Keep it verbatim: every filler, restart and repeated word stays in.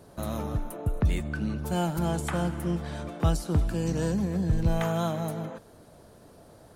ලිත්හසක් පසු කරලා